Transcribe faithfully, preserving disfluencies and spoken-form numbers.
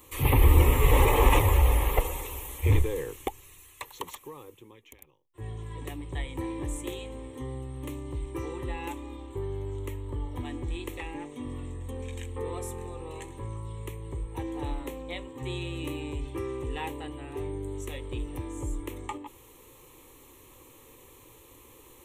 Hey there. Subscribe to my channel. Gagamit tayo ng asin, ulap, mantika, posporo, at uh, empty lata ng sardines.